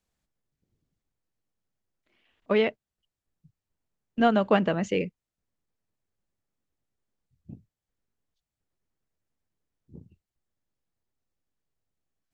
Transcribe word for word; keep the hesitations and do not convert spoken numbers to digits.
Oye, no, no, cuéntame, sigue.